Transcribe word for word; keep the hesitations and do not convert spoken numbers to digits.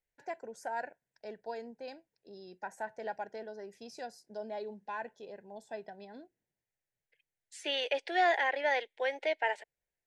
a cruzar el puente y pasaste la parte de los edificios donde hay un parque hermoso ahí también. Sí, estuve a- arriba del puente para